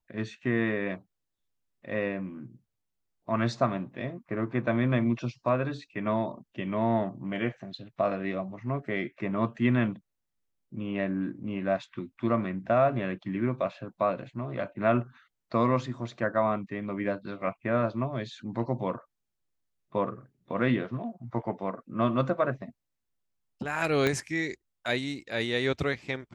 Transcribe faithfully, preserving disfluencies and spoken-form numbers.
Es que, em, honestamente, ¿eh? Creo que también hay muchos padres que no, que no merecen ser padre, digamos, ¿no? Que, que no tienen ni el, ni la estructura mental, ni el equilibrio para ser padres, ¿no? Y al final, todos los hijos que acaban teniendo vidas desgraciadas, ¿no? Es un poco por, por, por ellos, ¿no? Un poco por. ¿No, no te parece? Claro, es que ahí, ahí hay otro ejemplo,